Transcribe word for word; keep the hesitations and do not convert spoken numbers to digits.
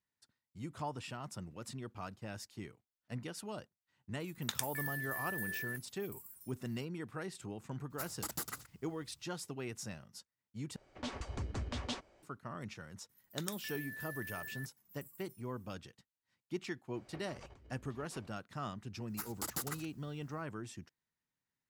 You call the shots on what's in your podcast queue. And guess what? Now you can call them on your auto insurance too with the Name Your Price tool from Progressive. It works just the way it sounds. You t- for car insurance, and they'll show you coverage options that fit your budget. Get your quote today at Progressive dot com to join the over twenty-eight million drivers who...